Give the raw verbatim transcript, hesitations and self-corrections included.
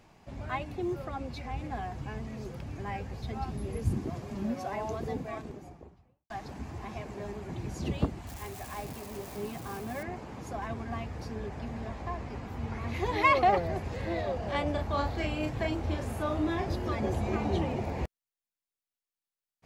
I came from China um, like twenty years ago, mm-hmm. so I wasn't born in this country, but I have learned the history and I give you great honor. So I would like to give you a hug if you like. And Jorge, thank you so much for this country.